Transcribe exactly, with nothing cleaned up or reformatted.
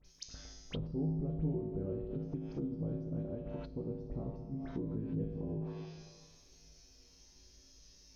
Das Hochplateau im Bereich des Gipfels weist ein eindrucksvolles Karst-Micro-Relief auf.